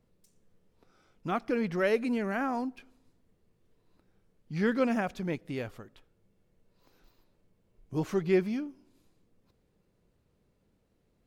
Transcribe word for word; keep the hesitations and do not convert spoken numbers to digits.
Not going to be dragging you around. You're going to have to make the effort. We'll forgive you.